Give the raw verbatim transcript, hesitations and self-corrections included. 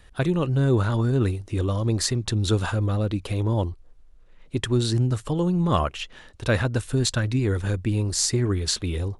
I do not know how early the alarming symptoms of her malady came on. It was in the following March that I had the first idea of her being seriously ill.